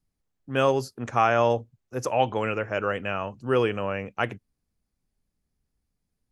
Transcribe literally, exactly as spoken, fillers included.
Mills and Kyle, it's all going to their head right now. It's really annoying. I could